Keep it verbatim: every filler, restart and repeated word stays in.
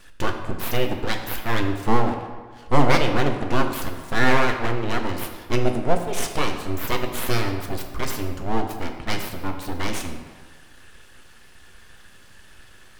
Jack could see the blacks hurrying forward. Already one of the dogs had far outrun the others, and with woofy stats and savage sounds was pressing towards their place of observation.